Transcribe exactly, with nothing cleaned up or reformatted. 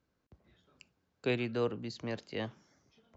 коридор бессмертия